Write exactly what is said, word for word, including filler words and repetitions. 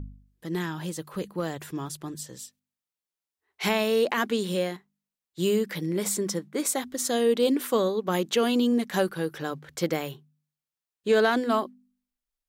But now here's a quick word from our sponsors. Hey, Abby here. You can listen to this episode in full by joining the Cocoa Club today. You'll unlock